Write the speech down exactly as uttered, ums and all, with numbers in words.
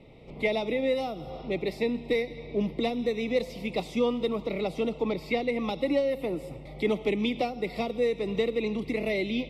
que a la brevedad me presente un plan de diversificación de nuestras relaciones comerciales en materia de defensa, que nos permita dejar de depender de la industria israelí